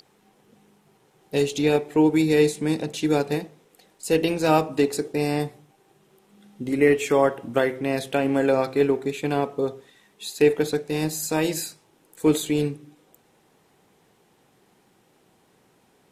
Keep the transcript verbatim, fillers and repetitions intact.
H D R pro भी है इसमें, अच्छी बात है। सेटिंग्स आप देख सकते हैं, डिलेड शॉट, ब्राइटनेस, टाइमर लगा के लोकेशन आप सेव कर सकते हैं, साइज फुल स्क्रीन